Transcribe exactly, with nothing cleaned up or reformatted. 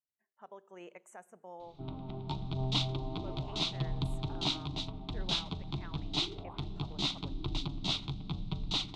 publicly accessible locations um, throughout the county if we publish public.